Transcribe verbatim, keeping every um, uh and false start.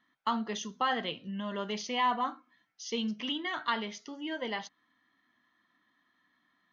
Aunque su padre no lo deseaba, se inclina al estudio de las